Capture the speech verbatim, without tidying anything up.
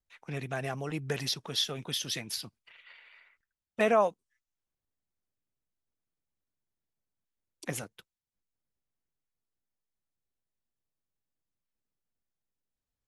quindi rimaniamo liberi su questo, in questo senso. Però, esatto.